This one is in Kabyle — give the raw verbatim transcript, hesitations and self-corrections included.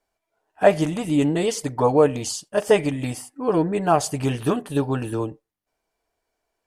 Agellid yenna-as deg wawal-is: A tagellidt, ur umineɣ s tgeldunt d ugeldun.